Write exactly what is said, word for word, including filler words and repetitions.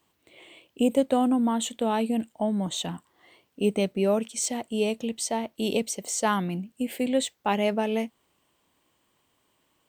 Είτε το όνομά σου το Άγιον όμωσα, είτε επιόρκησα ή έκλεψα ή εψευσάμιν ή φίλος παρέβαλε